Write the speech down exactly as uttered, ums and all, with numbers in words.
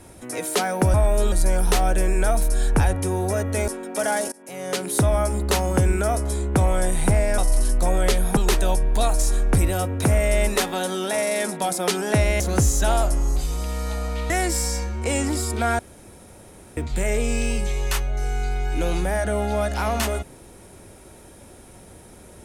If I was home, isn't hard enough. I do what they, but I am, so I'm going up, going ham, going home with the bucks. Peter Pan, never land, bought some land. What's up? This is not a debate. No matter what, I'm a